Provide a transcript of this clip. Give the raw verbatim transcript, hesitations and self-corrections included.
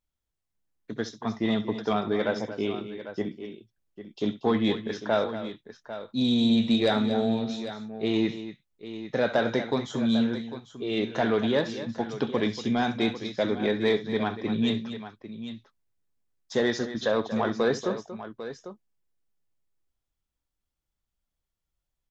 que pues contiene un poquito más de grasa que, que, el, que el pollo y el pescado. Y digamos, eh, eh, tratar de consumir eh, calorías un poquito por encima de tus calorías de, de mantenimiento. ¿Sí habías escuchado como algo de esto?